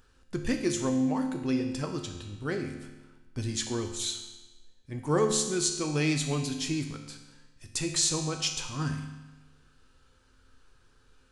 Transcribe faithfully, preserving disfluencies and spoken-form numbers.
The pig is remarkably intelligent and brave, but he's gross. And grossness delays one's achievement. It takes so much time.